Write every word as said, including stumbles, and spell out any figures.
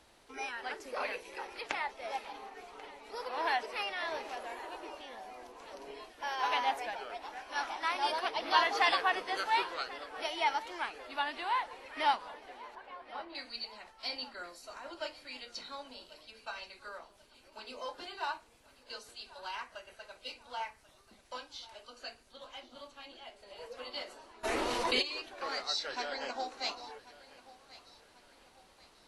Like to get Look at this. Look at the Contain Island, brother. Look at the uh, Okay, that's good. Okay, now you want to try to cut it this way? Yeah, yeah, left and right. You want to do it? No. One year we didn't have any girls, so I would like for you to tell me if you find a girl. When you open it up, you'll see black, like it's like a big black bunch. It looks like little egg, little tiny eggs, and that's what it is. Big bunch covering the whole thing.